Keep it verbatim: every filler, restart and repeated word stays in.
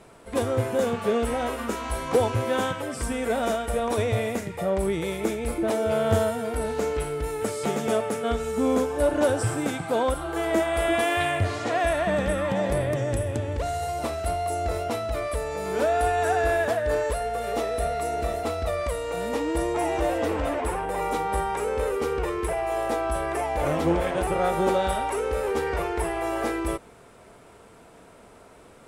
Gegelan bongan sira gawe kawitan siap nanggung resikone Ranggung Edan Teragula